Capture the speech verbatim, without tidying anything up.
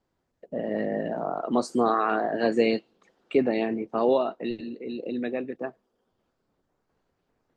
آه، مصنع غازات كده يعني، فهو ال- ال- المجال بتاعه.